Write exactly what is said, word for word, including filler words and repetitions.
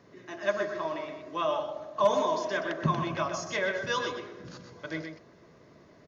And every pony, well, almost every pony got scared Philly. I think